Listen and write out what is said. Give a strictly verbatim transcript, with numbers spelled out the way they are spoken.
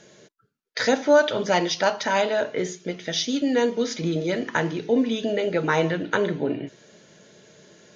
Treffurt und seine Stadtteile ist mit verschiedenen Buslinien an die umliegenden Gemeinden angebunden.